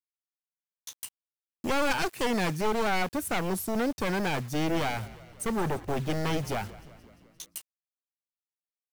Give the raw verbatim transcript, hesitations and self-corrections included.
Yaya aka yi Najeriya ta samu sunanta na Najeriya saboda kogin Niger?